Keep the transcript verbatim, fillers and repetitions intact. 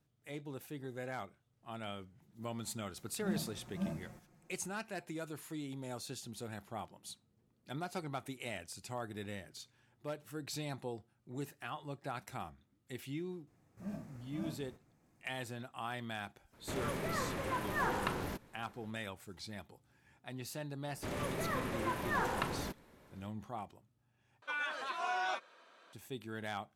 able to figure that out on a moment's notice. But seriously speaking here, it's not that the other free email systems don't have problems. I'm not talking about the ads, the targeted ads. But, for example, with Outlook dot com, if you use it as an I MAP service, Apple Mail, for example, and you send a message, it's going to be repeated twice. A known problem. To figure it out